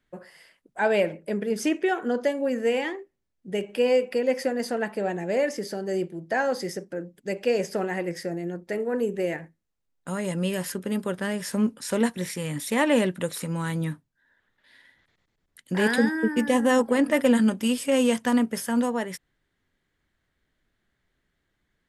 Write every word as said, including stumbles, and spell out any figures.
A ver, en principio no tengo idea de qué, qué elecciones son las que van a haber, si son de diputados, si se, de qué son las elecciones, no tengo ni idea. Ay, amiga, súper importante que son, son las presidenciales el próximo año. De hecho, no sé si te has dado Ah, cuenta que las noticias ya están empezando a aparecer.